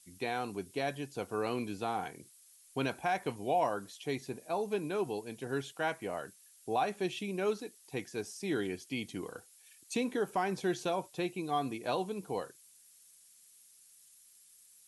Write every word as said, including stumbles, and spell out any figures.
down with gadgets of her own design. When a pack of wargs chase an elven noble into her scrapyard, life as she knows it takes a serious detour. Tinker finds herself taking on the elven court.